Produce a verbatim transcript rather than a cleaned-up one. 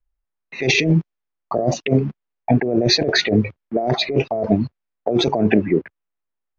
Fishing, crafting, and to a lesser extent large-scale farming also contribute.